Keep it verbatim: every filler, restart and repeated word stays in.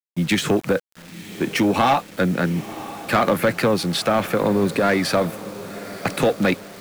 you just hope that, that Joe Hart and, and Carter Vickers and Starfelt and those guys have a top night.